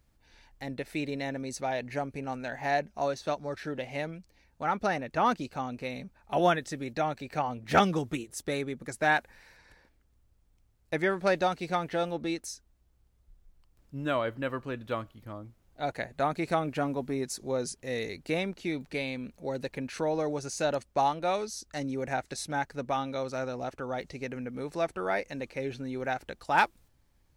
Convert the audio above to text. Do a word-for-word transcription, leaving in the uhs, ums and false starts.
and defeating enemies via jumping on their head always felt more true to him. When I'm playing a Donkey Kong game, I want it to be Donkey Kong Jungle Beats, baby, because that... Have you ever played Donkey Kong Jungle Beats? No, I've never played a Donkey Kong. Okay, Donkey Kong Jungle Beats was a GameCube game where the controller was a set of bongos, and you would have to smack the bongos either left or right to get them to move left or right, and occasionally you would have to clap.